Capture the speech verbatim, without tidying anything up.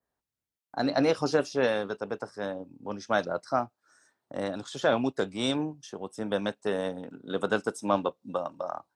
אני, אני חושב ש... ואתה בטח, בוא נשמע את דעתך, אני חושב שהיום מותגים שרוצים באמת לבדל את עצמם ב... ב... ב...